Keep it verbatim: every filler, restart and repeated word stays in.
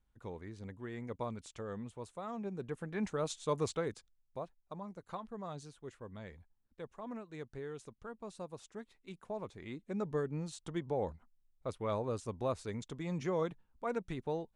Difficulties in agreeing upon its terms was found in the different interests of the states, but among the compromises which were made, there prominently appears the purpose of a strict equality in the burdens to be borne, as well as the blessings to be enjoyed by the people